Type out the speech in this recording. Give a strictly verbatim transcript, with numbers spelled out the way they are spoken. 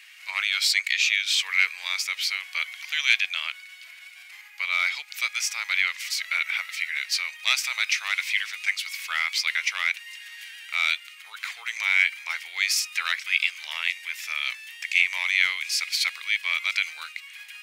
audio sync issues sorted out in the last episode, but clearly I did not. But I hope that this time I do have, have it figured out. So, last time I tried a few different things with Fraps, like I tried uh, recording my, my voice directly in line with uh, the game audio instead of separately, but that didn't work.